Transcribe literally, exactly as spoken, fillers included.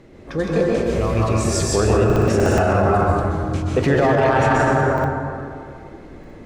Drink it. You don't need to squirt it. If your dog has